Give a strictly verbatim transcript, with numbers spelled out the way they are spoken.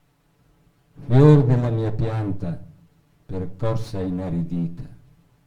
Fior della mia pianta, percossa e inaridita,